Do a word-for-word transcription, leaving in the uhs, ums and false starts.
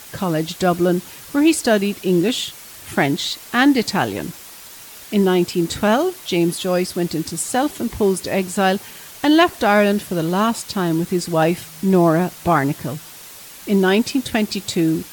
College Dublin, where he studied English, French and Italian. In nineteen twelve, James Joyce went into self-imposed exile and left Ireland for the last time with his wife, Nora Barnacle. In nineteen twenty-two,